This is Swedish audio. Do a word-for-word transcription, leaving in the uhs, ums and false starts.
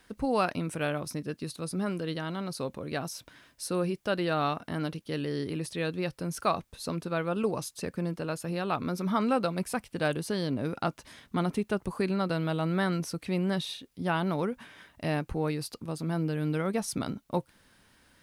på inför det här avsnittet just vad som händer i hjärnan och så på orgasm, så hittade jag en artikel i Illustrerad vetenskap som tyvärr var låst så jag kunde inte läsa hela, men som handlade om exakt det där du säger nu, att man har tittat på skillnaden mellan mäns och kvinnors hjärnor eh, på just vad som händer under orgasmen. Och